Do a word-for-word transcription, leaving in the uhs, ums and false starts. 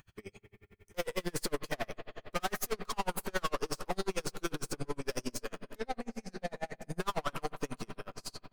movie. It, it is okay. But I think Colin Farrell is only as good as the movie that he's in. You don't think he's a bad actor? No, I don't think he is.